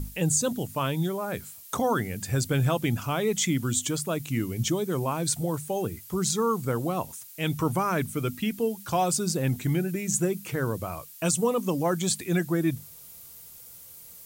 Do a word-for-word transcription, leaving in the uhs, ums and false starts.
and simplifying your life. Corient has been helping high achievers just like you enjoy their lives more fully, preserve their wealth, and provide for the people, causes, and communities they care about. As one of the largest integrated